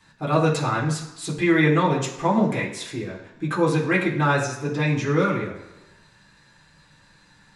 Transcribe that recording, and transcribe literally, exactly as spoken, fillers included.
At other times, superior knowledge promulgates fear because it recognizes the danger earlier.